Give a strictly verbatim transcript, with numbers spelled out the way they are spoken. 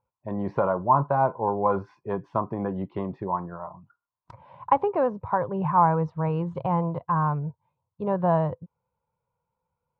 and you said, I want that, or was it something that you came to on your own? I think it was partly how I was raised, and um, you know, the